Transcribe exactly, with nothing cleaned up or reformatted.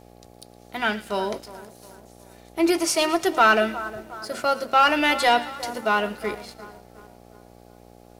and unfold, and do the same with the bottom, so fold the bottom edge up to the bottom crease.